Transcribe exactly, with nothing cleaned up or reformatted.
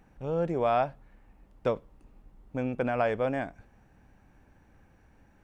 เออดิวะแต่มึงเป็นอะไรเปล่าเนี่ย